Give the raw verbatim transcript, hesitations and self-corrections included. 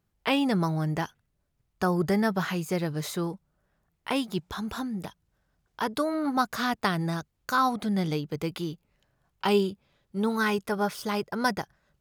ꯑꯩꯅ ꯃꯉꯣꯟꯗ ꯇꯧꯗꯅꯕ ꯍꯥꯏꯖꯔꯕꯁꯨ ꯑꯩꯒꯤ ꯐꯝꯐꯝꯗ ꯑꯗꯨꯝ ꯃꯈꯥ ꯇꯥꯅ ꯀꯥꯎꯗꯨꯅ ꯂꯩꯕꯗꯒꯤ ꯑꯩ ꯅꯨꯡꯉꯥꯏꯇꯕ ꯐ꯭ꯂꯥꯏꯠ ꯑꯃꯗ